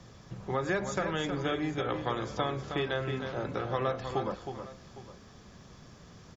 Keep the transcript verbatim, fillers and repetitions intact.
وضعیت سرمایه‌گذاری در افغانستان فعلا در حالت خوب است.